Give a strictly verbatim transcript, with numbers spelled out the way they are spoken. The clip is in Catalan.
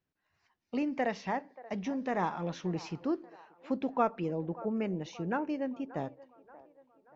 L'interessat adjuntarà a la sol·licitud fotocòpia del document nacional d'identitat.